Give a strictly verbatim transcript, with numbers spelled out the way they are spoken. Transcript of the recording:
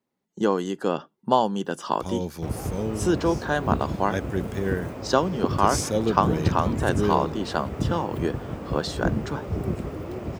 有一个茂密的草地，四周开满了花，小女孩常常在草地上跳跃和旋转。